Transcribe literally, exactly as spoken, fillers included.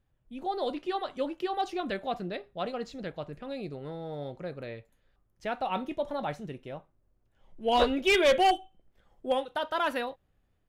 이거는 어디 끼워 마, 여기 끼워 맞추기 하면 될 것 같은데? 와리가리 치면 될 것 같은데. 평행이동. 어, 그래, 그래. 제가 또 암기법 하나 말씀드릴게요. 원기 왜복! 원, 따, 따라하세요.